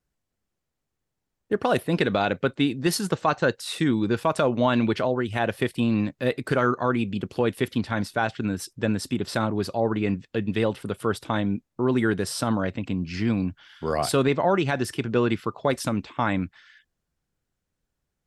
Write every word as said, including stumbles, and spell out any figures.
They're probably thinking about it, but the this is the Fatah two. The Fatah one, which already had a fifteen, uh, it could already be deployed fifteen times faster than this than the speed of sound, was already in, unveiled for the first time earlier this summer, I think in June. Right. So they've already had this capability for quite some time.